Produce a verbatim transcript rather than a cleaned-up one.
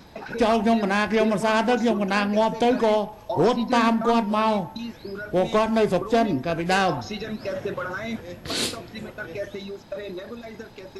cho trong na kia mà xa đó trong na ngọt tới cô hốt tam con mau của con nơi phục chân cả bị đau